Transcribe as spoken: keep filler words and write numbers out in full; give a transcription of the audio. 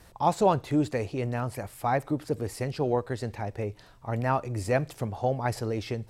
Also on Tuesday, he announced that five groups of essential workers in Taipei are now exempt from home isolation